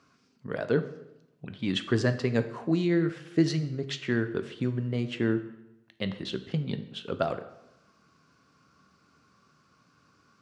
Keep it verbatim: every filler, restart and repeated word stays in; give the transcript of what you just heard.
Rather, when he is presenting a queer, fizzing mixture of human nature and his opinions about it.